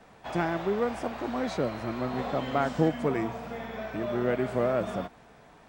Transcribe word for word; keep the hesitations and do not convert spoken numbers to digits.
Time we run some commercials, and when we come back, hopefully, he'll be ready for us.